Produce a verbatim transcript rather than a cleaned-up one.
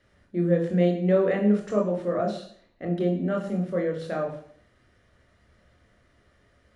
You have made no end of trouble for us and gained nothing for yourself.